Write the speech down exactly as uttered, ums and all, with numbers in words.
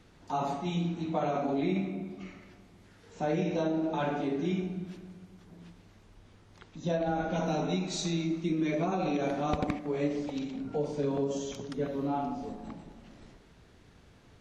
Αυτή η παραβολή θα ήταν αρκετή για να καταδείξει τη μεγάλη αγάπη που έχει ο Θεός για τον άνθρωπο.